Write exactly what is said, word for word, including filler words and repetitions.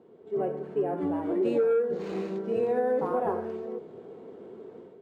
Would you like to see our flowers? Deers, deers, what else?